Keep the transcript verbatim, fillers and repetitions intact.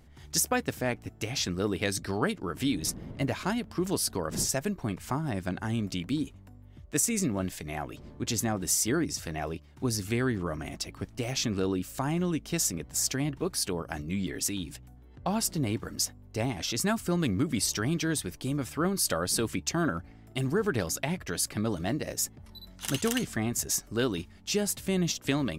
Despite the fact that Dash and Lily has great reviews and a high approval score of seven point five on I M D B. The season one finale, which is now the series finale, was very romantic, with Dash and Lily finally kissing at the Strand bookstore on New Year's Eve. Austin Abrams, Dash, is now filming movie Strangers with Game of Thrones star Sophie Turner and Riverdale's actress Camila Mendes. Midori Francis, Lily, just finished filming